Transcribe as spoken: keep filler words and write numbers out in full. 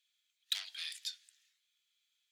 Tempête.